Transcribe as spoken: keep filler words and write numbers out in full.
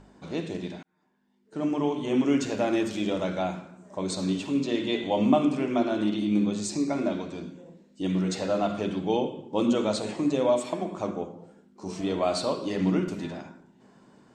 하게 되리라. 그러므로 예물을 제단에 드리려다가 거기서 네 형제에게 원망 들을 만한 일이 있는 것이 생각나거든 예물을 제단 앞에 두고 먼저 가서 형제와 화목하고 그 후에 와서 예물을 드리라.